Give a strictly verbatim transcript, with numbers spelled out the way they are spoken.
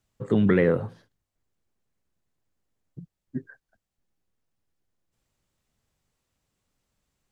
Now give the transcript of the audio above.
Un bledo.